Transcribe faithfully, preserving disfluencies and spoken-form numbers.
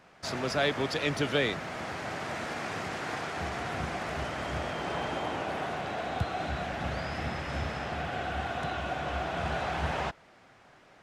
And was able to intervene.